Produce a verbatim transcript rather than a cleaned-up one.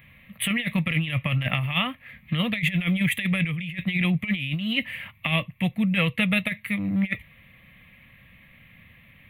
Co mě jako první napadne? Aha, no, takže na mě už tady bude dohlížet někdo úplně jiný a pokud jde o tebe, tak mě...